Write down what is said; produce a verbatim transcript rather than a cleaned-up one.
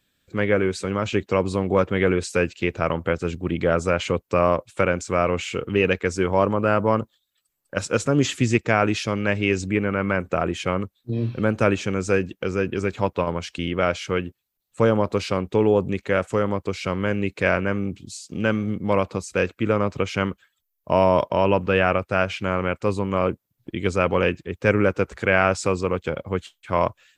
megelőzte, vagy második Trabzon gólt megelőzte egy két-három perces gurigázás ott a Ferencváros védekező harmadában. Ezt, ezt nem is fizikálisan nehéz bírni, hanem mentálisan. Mm. Mentálisan ez egy, ez, egy, ez egy hatalmas kihívás, hogy folyamatosan tolódni kell, folyamatosan menni kell, nem, nem maradhatsz le egy pillanatra sem a, a labdajáratásnál, mert azonnal igazából egy, egy területet kreálsz azzal, hogyha, hogyha